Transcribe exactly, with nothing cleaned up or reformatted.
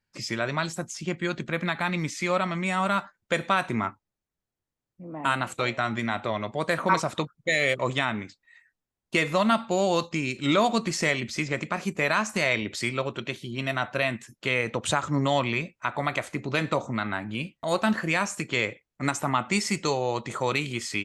Δηλαδή, μάλιστα της είχε πει ότι πρέπει να κάνει μισή ώρα με μία ώρα περπάτημα. Ναι. Αν αυτό ήταν δυνατόν. Οπότε έρχομαι Α. σε αυτό που είπε ο Γιάννης. Και εδώ να πω ότι λόγω της έλλειψης, γιατί υπάρχει τεράστια έλλειψη, λόγω του ότι έχει γίνει ένα trend και το ψάχνουν όλοι, ακόμα και αυτοί που δεν το έχουν ανάγκη, όταν χρειάστηκε να σταματήσει το, τη χορήγηση